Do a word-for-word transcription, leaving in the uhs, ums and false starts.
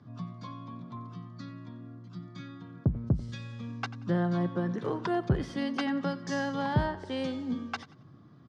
Давай, подруга, посидим, поговорим.